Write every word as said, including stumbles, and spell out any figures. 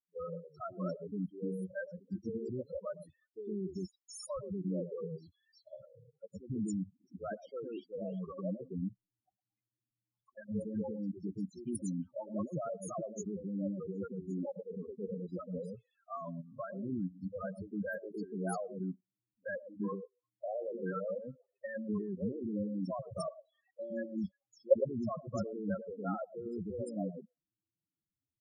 the time when I was enjoying as a contributor, but like, it was just part of the way I was attending Black church that I was growing up in, and then going to different cities and all my side, South Africa, and then go to the multiple Sunday, um, by noon. But I think that is a reality that we're all aware of, and we're really willing to talk about. And what we talk about is that God, there is a thing like,